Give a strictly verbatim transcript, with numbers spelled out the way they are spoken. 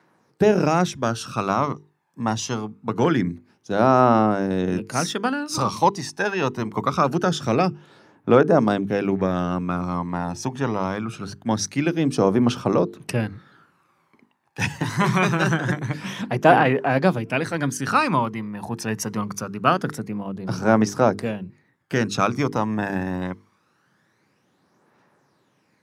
יותר רעש בהשחלה מאשר בגולים. זה היה... קל שבא לעזור. צרחות היסטריות, הם כל כך אהבו את ההשחלה. לא יודע מה הם כאלו מהסוג של האלו, כמו הסקילרים שאוהבים השחלות. כן. אגב, הייתה לך גם שיחה עם האוהדים מחוץ לאצטדיון קצת, דיברת קצת עם האוהדים. אחרי המשחק. כן. כן, שאלתי אותם...